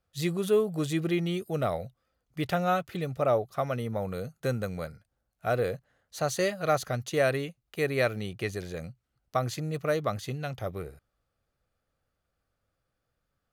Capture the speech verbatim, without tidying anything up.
जिगुजौ गुजिब्रै नि उनाव, बिथाङा फिल्मफोराव खामानि मावनो दोनदोंमोन आरो सासे राजखान्थियारि केरियारनि गेजेरजों बांसिननिफ्राय बांसिन नांथाबो।